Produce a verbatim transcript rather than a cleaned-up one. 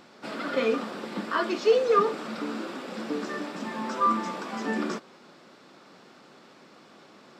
Oké, I'll be seeing you.